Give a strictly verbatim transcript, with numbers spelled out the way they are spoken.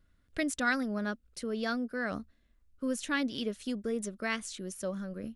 Prince Darling went up to a young girl who was trying to eat a few blades of grass. She was so hungry.